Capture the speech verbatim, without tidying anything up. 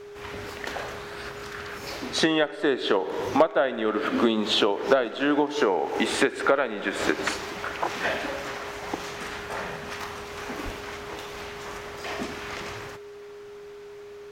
新約聖書マタイによる福音書だいじゅうご章いっ節からにじゅっ節。